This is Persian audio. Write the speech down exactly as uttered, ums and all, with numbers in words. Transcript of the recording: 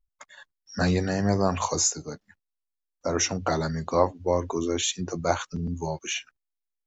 مگه نیومدن خواستگاری؟ براشون قلم گاو بار گذاشتین تا بختمون وا بشه.